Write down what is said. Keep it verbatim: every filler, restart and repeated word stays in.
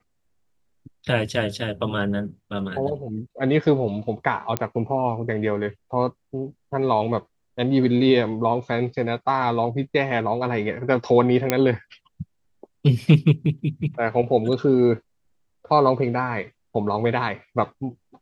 ใช่ใช่ใช่ประมาณนั้นประมาณนั้นเพราะว่าผมอันนี้คือผมผมกะเอาจากคุณพ่ออย่างเดียวเลยเพราะท่านร้องแบบแอนดี้วิลเลียมร้องแฟรงค์ซินาตราร้องพี่แจ้ร้องอะไรอย่างเงี้ยแต่โทนนี้ทั้งนั้นเลยแต่ของผมก็คือพ่อร้องเพลงได้ผมร้องไม่ได้แบบ